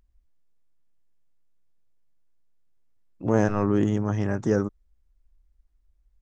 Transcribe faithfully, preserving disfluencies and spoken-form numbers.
Bueno, Luis, imagínate algo.